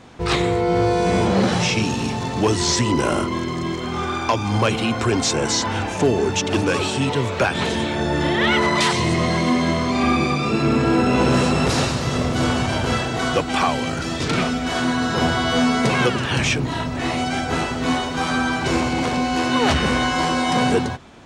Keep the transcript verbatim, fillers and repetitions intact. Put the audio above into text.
She was Xena, a mighty princess forged in the heat of battle. The power, the passion, the